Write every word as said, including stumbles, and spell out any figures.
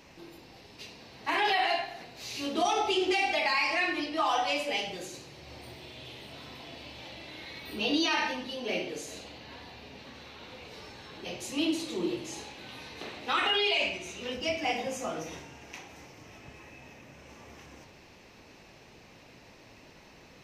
You don't think that the diagram will be always like this. Many are thinking like this. X means two x. Not only like this, you will get like this also.